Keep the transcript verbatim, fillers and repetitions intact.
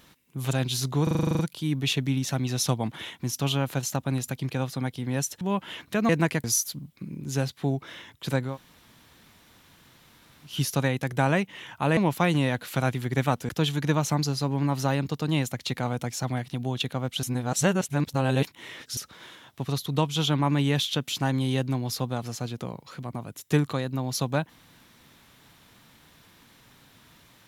wręcz z górki by się bili sami ze sobą. Więc to, że Verstappen jest takim kierowcą, jakim jest, bo wiadomo jednak jak jest zespół, którego historia i tak dalej, ale no, fajnie jak Ferrari wygrywa. Ktoś wygrywa sam ze sobą nawzajem, to to nie jest tak ciekawe, tak samo jak nie było ciekawe przez dalej. Po prostu dobrze, że mamy jeszcze przynajmniej jedną osobę, a w zasadzie to chyba nawet tylko jedną osobę,